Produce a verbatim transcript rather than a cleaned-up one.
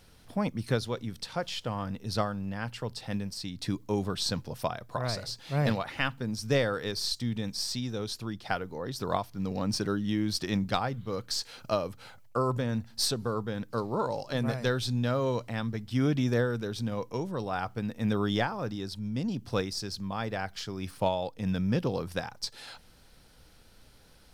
point, because what you've touched on is our natural tendency to oversimplify a process. Right, right. And what happens there is students see those three categories. They're often the ones that are used in guidebooks of urban, suburban, or rural, and right. that there's no ambiguity there, there's no overlap, and, and the reality is many places might actually fall in the middle of that.